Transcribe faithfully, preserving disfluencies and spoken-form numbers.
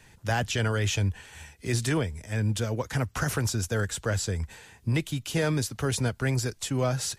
that generation is doing and uh, what kind of preferences they're expressing. Nikki Kim is the person that brings it to us.